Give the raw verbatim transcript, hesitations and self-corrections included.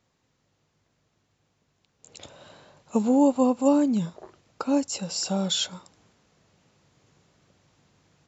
вова ваня катя саша